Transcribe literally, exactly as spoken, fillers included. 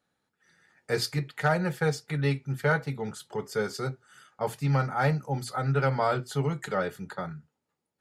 Es gibt keine festgelegten Fertigungsprozesse, auf die man ein ums andere Mal zurückgreifen kann.